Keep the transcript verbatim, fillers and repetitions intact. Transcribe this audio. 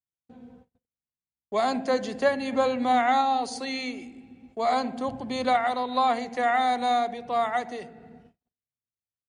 وأن تجتنب المعاصي وأن تقبل على الله تعالى بطاعته.